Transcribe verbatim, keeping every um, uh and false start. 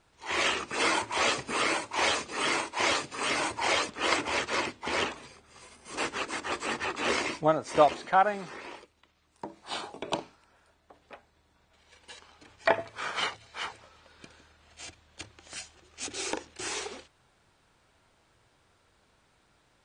When it stops cutting,